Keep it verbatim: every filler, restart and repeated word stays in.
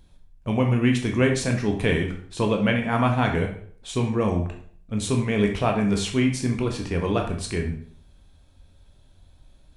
And when we reached the great central cave, saw that many Amahagger, some robed, and some merely clad in the sweet simplicity of a leopard skin.